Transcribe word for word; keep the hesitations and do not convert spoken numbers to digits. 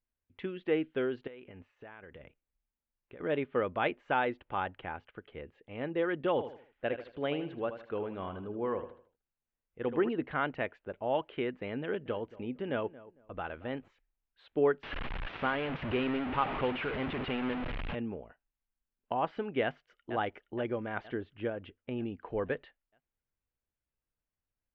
Tuesday, Thursday, and Saturday. Get ready for a bite-sized podcast for kids and their adults that explains what's going on in the world. It'll bring you the context that all kids and their adults need to know about events, sports, science, gaming, pop culture, entertainment, and more. Awesome guests like Lego Masters judge Amy Corbett,